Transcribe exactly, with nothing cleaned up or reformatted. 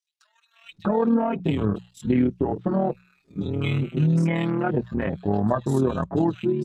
香りの愛っていうで言うと、その人間がですね、こうまとうような香水